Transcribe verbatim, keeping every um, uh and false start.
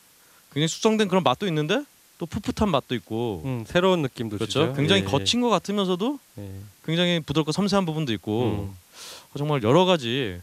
굉장히 숙성된 그런 맛도 있는데 또 풋풋한 맛도 있고 음, 새로운 느낌도 그렇죠. 주죠. 굉장히 예, 거친 예. 것 같으면서도 예. 굉장히 부드럽고 섬세한 부분도 있고 음. 정말 여러 가지